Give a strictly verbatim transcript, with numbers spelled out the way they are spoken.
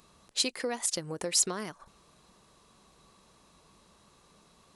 She caressed him with her smile.